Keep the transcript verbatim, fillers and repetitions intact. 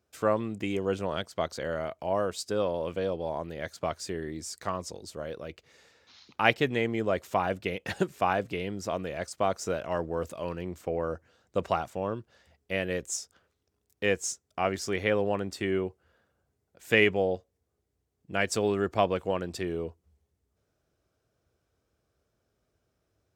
from the original Xbox era are still available on the Xbox Series consoles, right? Like, I could name you like five game five games on the Xbox that are worth owning for the platform, and it's it's obviously Halo one and two, Fable, Knights of the Old Republic one and two.